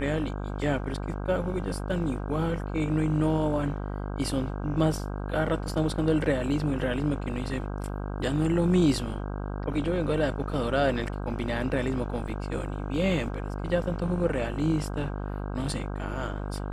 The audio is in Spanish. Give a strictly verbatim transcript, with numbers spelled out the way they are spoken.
real y, y ya, pero es que cada juego ya es tan igual que no innovan y son más, cada rato están buscando el realismo y el realismo que uno dice, ya no es lo mismo, porque yo vengo de la época dorada en el que combinaban realismo con ficción y bien, pero es que ya tanto juego realista, no se cansa.